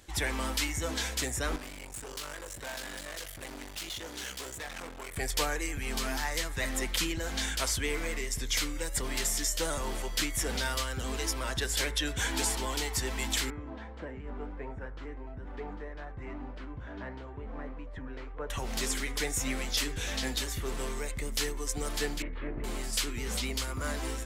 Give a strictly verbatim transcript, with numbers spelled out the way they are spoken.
Turn my visa since I'm being so honest. Thought I had a fling with Keisha. Was at her boyfriend's party. We were high off that tequila. I swear it is the truth. I told your sister over pizza. Now I know this might just hurt you. Just want it to be true. Tell you the things I didn't, the things that I didn't do. I know it might be too late, but hope this frequency reach you. And just for the record, there was nothing between me and Sue. You see, my mind is